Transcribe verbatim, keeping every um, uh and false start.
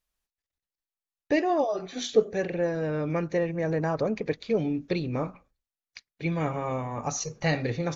Però giusto per eh, mantenermi allenato, anche perché io un- prima, prima a settembre, fino a